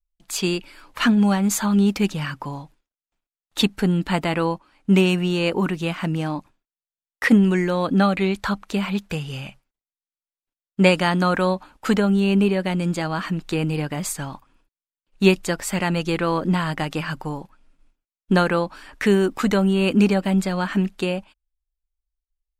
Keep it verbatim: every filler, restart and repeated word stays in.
같이 황무한 성이 되게 하고 깊은 바다로 내 위에 오르게 하며 큰 물로 너를 덮게 할 때에 내가 너로 구덩이에 내려가는 자와 함께 내려가서 옛적 사람에게로 나아가게 하고 너로 그 구덩이에 내려간 자와 함께